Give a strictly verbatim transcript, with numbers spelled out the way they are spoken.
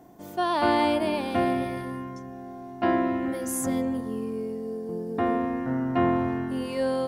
fight it, missing you. You're